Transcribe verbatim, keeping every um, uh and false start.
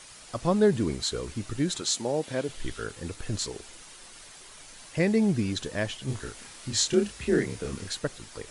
Upon their doing so, he produced a small pad of paper and a pencil. Handing these to Ashton-Kirk, he stood peering at them expectantly.